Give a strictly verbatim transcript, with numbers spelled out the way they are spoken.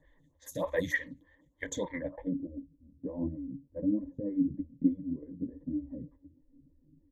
starvation. You're talking about people dying. They don't want to say the big D word, but they're saying, hey,